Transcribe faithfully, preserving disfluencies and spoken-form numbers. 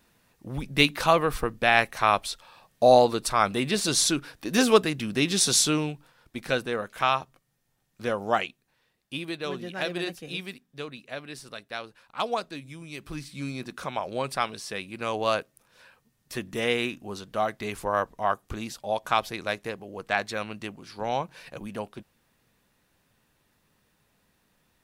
we, they cover for bad cops all the time. They just assume, this is what they do. They just assume because they're a cop, they're right. Even though the evidence, even though the evidence is like that was, I want the union, police union to come out one time and say, you know what, today was a dark day for our, our police. All cops ain't like that, but what that gentleman did was wrong, and we don't.